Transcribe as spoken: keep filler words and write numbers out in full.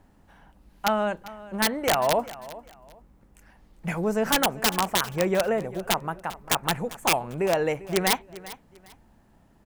เอองั้นเดี๋ยวเดี๋ยวกูซื้อขนมกลับมาฝากเยอะๆเลยเดี๋ยวกูกลับมากลับกลับมาทุกสองเดือนเลยดีไหม